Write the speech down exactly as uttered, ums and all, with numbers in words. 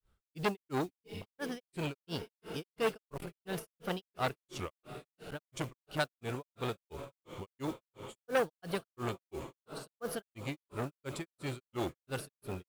ఇది నేడు భారతదేశంలోని ఏకైక ప్రొఫెషనల్ సింఫనీ ఆర్కెస్ట్రా. ప్రపంచ ప్రఖ్యాత నిర్వాహకులతో మరియు సోలో వాద్యకారులతో సంవత్సరానికి రెండు కచేరీ సీజన్లు ప్రదర్శిస్తుంది.